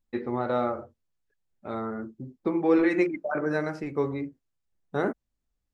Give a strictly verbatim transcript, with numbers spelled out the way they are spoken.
ये तुम्हारा अ, तुम बोल रही थी गिटार बजाना सीखोगी। हाँ।